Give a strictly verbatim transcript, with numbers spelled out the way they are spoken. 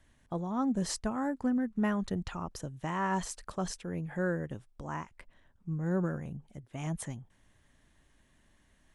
Along the star-glimmered mountain tops, a vast clustering herd of black, murmuring, advancing.